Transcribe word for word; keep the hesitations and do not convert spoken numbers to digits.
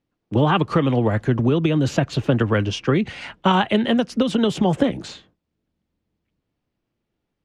will have a criminal record, will be on the sex offender registry, uh, and, and that's, those are no small things.